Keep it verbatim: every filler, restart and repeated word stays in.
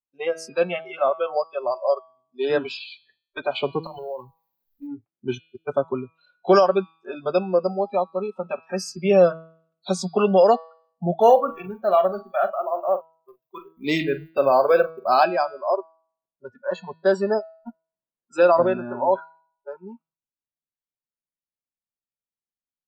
اللي هي السيدان، يعني ايه العربيه الواطيه اللي على الارض اللي هي مش بتفتح شنطتها من ورا، مش بترتفع كلها. كل عربيه ما دام ما دام واطيه على الطريق فانت بتحس بيها، تحس بكل النقرات، مقابل ان انت العربيه تبقى اتقل على الارض. ليه؟ لان انت العربيه لما بتبقى عاليه عن الارض ما تبقاش متزنه زي العربيه اللي بتبقى واطيه، فاهمني؟